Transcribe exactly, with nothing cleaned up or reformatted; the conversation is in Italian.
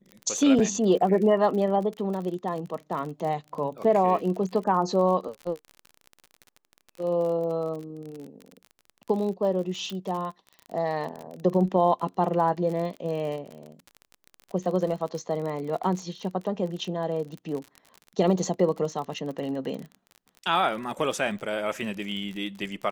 Questo Sì, sì, elemento. ave mi aveva mi aveva detto una verità importante, ecco, però Okay. in questo caso, uhm uhm, comunque ero riuscita, ehm, dopo un po' a parlargliene e questa cosa mi ha fatto stare meglio, anzi ci ha fatto anche avvicinare di più. Chiaramente sapevo che lo stava facendo per il mio bene. Ah, eh, ma quello sempre, alla fine devi, de- devi